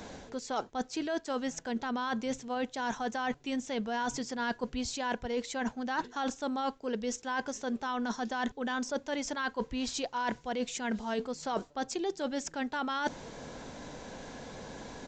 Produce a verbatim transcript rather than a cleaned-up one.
पछिल्लो चौबिस घण्टामा देशभर चार हजार तीन सय बयासी जनाको पीसीआर परीक्षण हुँदा हालसम्म कुल बीस लाख सन्ताउन्न हजार उनासत्तरी जनाको पीसीआर परीक्षण भएको छ। पछिल्लो चौबिस घण्टामा